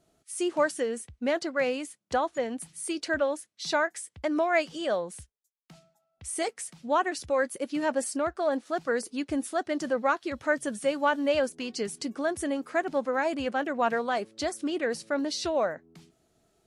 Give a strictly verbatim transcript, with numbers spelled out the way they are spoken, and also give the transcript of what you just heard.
seahorses, manta rays, dolphins, sea turtles, sharks, and moray eels. six. Water sports. If you have a snorkel and flippers, you can slip into the rockier parts of Zihuataneos beaches to glimpse an incredible variety of underwater life just meters from the shore.